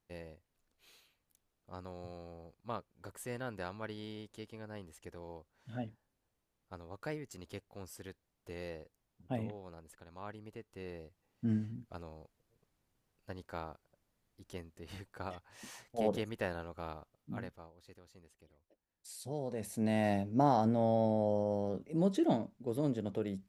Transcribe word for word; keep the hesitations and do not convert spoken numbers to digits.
えーあのーまあ学生なんであんまり経験がないんですけど、はい。あの若いうちに結婚するってはい。どうなんですかね。周り見てて、うん。あの何か意見というか経そうです験みたいなのがあれね。ば教えてほしいんですけど。そうですね。まあ、あのもちろんご存知の通り、